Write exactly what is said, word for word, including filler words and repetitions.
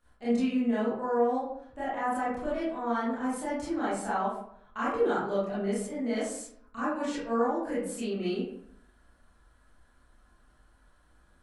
And do you know, Earl, that as I put it on, I said to myself, I do not look amiss in this. I wish Earl could see me.